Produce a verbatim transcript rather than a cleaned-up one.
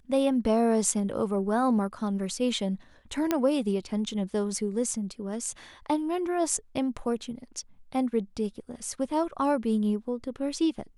They embarrass and overwhelm our conversation, turn away the attention of those who listen to us, and render us importunate and ridiculous without our being able to perceive it.